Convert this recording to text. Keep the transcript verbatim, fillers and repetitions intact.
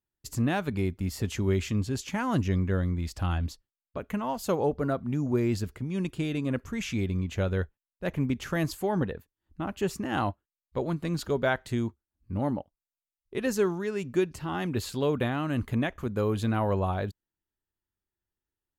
To navigate these situations is challenging during these times, but can also open up new ways of communicating and appreciating each other that can be transformative, not just now, but when things go back to normal. It is a really good time to slow down and connect with those in our lives